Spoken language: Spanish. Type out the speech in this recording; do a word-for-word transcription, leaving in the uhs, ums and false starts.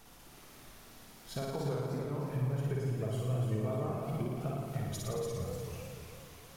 Se ha convertido en una especie invasora ayudada y lucha en estados muertos.